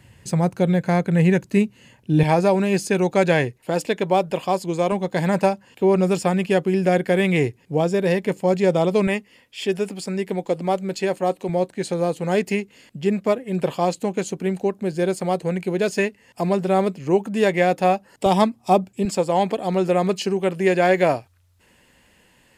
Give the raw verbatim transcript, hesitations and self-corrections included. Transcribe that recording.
समाअत करने का हक नहीं रखती, लिहाजा उन्हें इससे रोका जाए। फैसले के बाद दरख्वास्त गुजारों का कहना था कि वो नज़रसानी की अपील दायर करेंगे। वाज़ेह रहे कि फ़ौजी अदालतों ने शिद्दत पसंदी के मुकदमात में छः अफराद को मौत की सज़ा सुनाई थी, जिन पर इन दरख्वास्तों के सुप्रीम कोर्ट में ज़ेर समाअत होने की वजह से अमल दरामद रोक दिया गया था। ताहम अब इन सज़ाओं पर अमल दरामद शुरू कर दिया जाएगा।